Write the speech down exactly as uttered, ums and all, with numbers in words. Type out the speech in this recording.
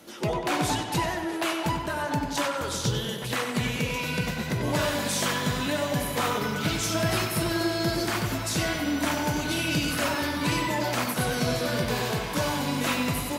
我不是甜蜜，但这是天意。万事流芳一锤子，千古遗憾一母子。功名